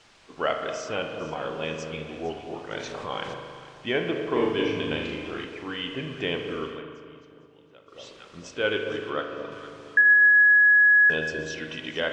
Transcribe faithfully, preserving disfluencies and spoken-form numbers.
Rapid ascent for Meyer Lansky and the world of organized crime. The end of Prohibition in nineteen thirty-three didn't dampen Lansky's criminal endeavors. Instead, it redirected them. And strategic action.